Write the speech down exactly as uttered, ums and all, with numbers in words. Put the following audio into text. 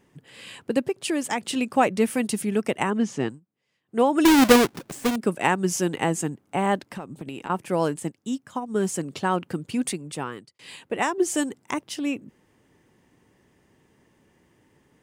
But the picture is actually quite different if you look at Amazon. Normally, you don't think of Amazon as an ad company. After all, it's an e-commerce and cloud computing giant. But Amazon actually